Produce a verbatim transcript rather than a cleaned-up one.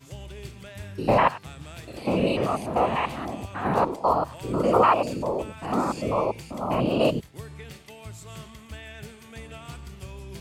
Working for some man who may not know